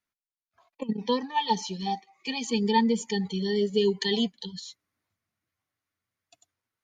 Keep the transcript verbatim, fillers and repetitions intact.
En torno a la ciudad crecen grandes cantidades de eucaliptos.